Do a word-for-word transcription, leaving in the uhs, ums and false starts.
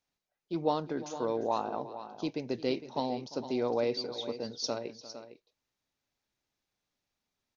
He wandered for a while, keeping the date palms of the oasis within sight.